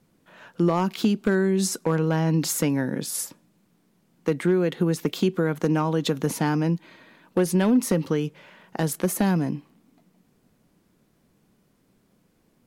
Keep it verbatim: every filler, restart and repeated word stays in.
law keepers or land singers. The druid who was the keeper of the knowledge of the salmon was known simply as the salmon.